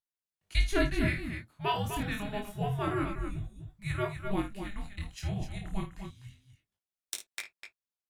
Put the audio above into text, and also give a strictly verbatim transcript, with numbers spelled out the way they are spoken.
Kich adek ma oseneno mafua mar rang'o gi rakwar kendo e choo gidwa pie.